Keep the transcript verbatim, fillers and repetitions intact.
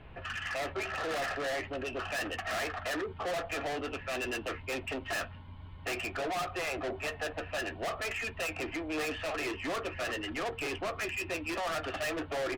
Every court drags with a defendant, right? Every court can hold a defendant in, in contempt. They can go out there and go get that defendant. What makes you think if you name somebody as your defendant in your case, what makes you think you don't have the same authority